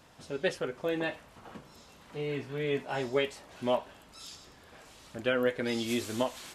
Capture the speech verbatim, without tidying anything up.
So the best way to clean that is with a wet mop. I don't recommend you use the mop